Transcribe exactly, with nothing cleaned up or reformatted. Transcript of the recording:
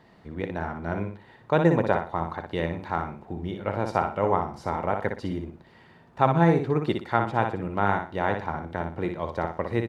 เวียดนามนั้นก็เนื่องมาจากความขัดแย้งทางภูมิรัฐศาสตร์ระหว่างสหรัฐกับจีนทำให้ธุรกิจข้ามชาติจำนวนมากย้ายฐานการผลิตออกจากประเทศ